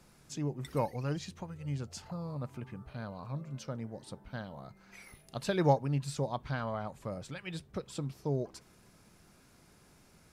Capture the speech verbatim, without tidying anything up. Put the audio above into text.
see what we've got. Although this is probably going to use a ton of flipping power. one hundred twenty watts of power. I'll tell you what, we need to sort our power out first. Let me just put some thought